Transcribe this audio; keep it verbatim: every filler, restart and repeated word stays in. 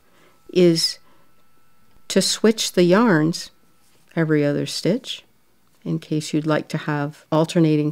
is to switch the yarns every other stitch in case you'd like to have alternating